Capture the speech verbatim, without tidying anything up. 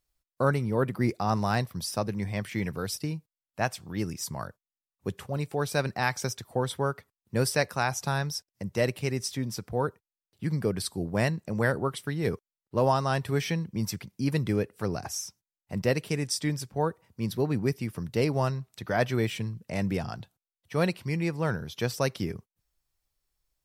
Earning your degree online from Southern New Hampshire University? That's really smart. With twenty-four seven access to coursework, no set class times, and dedicated student support, you can go to school when and where it works for you. Low online tuition means you can even do it for less. And dedicated student support means we'll be with you from day one to graduation and beyond. Join a community of learners just like you.